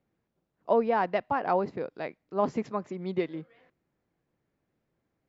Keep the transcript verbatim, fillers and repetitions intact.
oh ya that part I always failed like lost six marks immediately